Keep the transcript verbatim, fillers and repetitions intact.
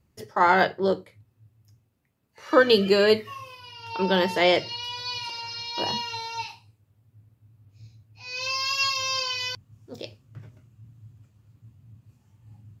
This product look pretty good. I'm gonna say it. Okay. Okay.